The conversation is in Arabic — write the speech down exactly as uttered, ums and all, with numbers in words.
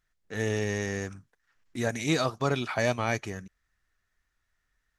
آم، يعني ايه اخبار الحياة معاك يعني؟